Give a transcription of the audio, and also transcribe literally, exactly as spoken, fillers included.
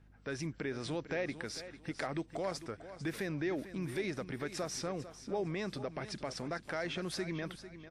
das empresas lotéricas, Ricardo Costa defendeu, em vez da privatização, o aumento da participação da Caixa no segmento